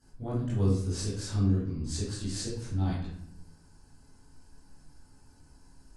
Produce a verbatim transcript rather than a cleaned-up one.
When it was the six hundred and sixty-sixth night,